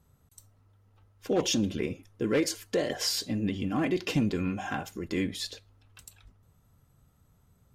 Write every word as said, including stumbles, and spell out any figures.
Fortunately, the rates of deaths in the United Kingdom have reduced.